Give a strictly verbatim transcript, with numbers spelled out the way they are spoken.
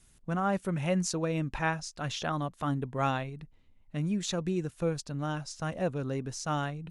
When I from hence away am past, I shall not find a bride, and you shall be the first and last I ever lay beside.